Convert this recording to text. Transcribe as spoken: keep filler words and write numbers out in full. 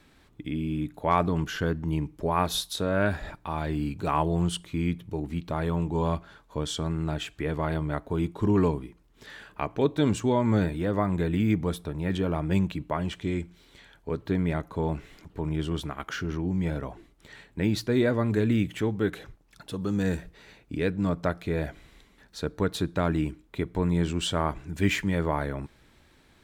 i kładą przed nim płasce, a i gałązki, bo witają go, hosanna śpiewają jako i królowi. A potem słuchamy Ewangelii, bo to niedziela męki pańskiej, o tym, jako Pan Jezus na krzyżu umierał. No i z tej Ewangelii chciałbym, co by my jedno takie se poczytali, kie Pan Jezusa wyśmiewają.